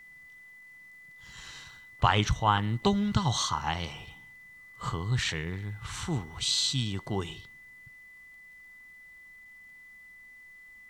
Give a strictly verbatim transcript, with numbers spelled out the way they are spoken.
百川东到海，何时复西归？